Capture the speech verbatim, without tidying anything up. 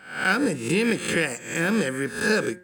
I'm a Democrat. I'm a Republican.